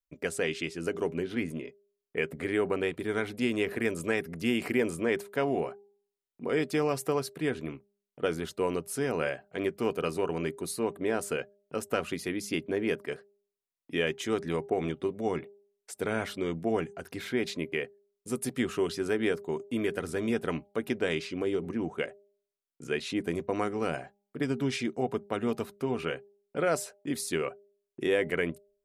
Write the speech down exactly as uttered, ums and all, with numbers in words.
касающиеся загробной жизни. Это грёбаное перерождение хрен знает где и хрен знает в кого. Мое тело осталось прежним, разве что оно целое, а не тот разорванный кусок мяса, оставшийся висеть на ветках. Я отчетливо помню ту боль, страшную боль от кишечника, зацепившегося за ветку и метр за метром покидающий мое брюхо. Защита не помогла, предыдущий опыт полетов тоже. Раз и все. Я гарантирую